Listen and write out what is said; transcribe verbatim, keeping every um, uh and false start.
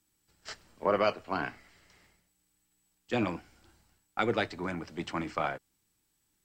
What about the plan? General, I would like to go in with the B twenty-five.